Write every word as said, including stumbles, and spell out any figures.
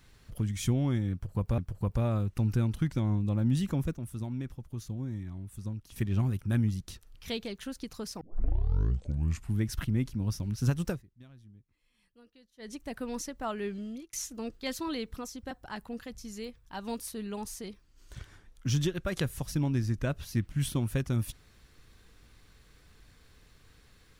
production et pourquoi pas, pourquoi pas tenter un truc dans, dans la musique en fait en faisant mes propres sons et en faisant kiffer les gens avec ma musique. Créer quelque chose qui te ressemble. Je pouvais exprimer qui me ressemble. C'est ça, tout à fait. Bien résumé. Donc tu as dit que tu as commencé par le mix. Donc quels sont les principes à concrétiser avant de se lancer ? Je dirais pas qu'il y a forcément des étapes. C'est plus en fait un